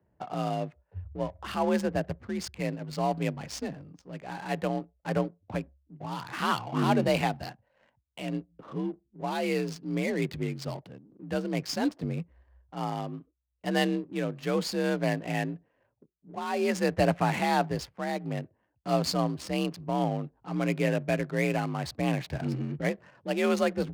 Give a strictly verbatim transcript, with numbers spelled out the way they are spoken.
of, well, how is it that the priest can absolve me of my sins? Like I, I don't I don't quite why how how do they have that? And who why is Mary to be exalted? It doesn't make sense to me. Um, and then you know Joseph and and why is it that if I have this fragment of some saint's bone, I'm gonna get a better grade on my Spanish test, hmm right? Like it was like this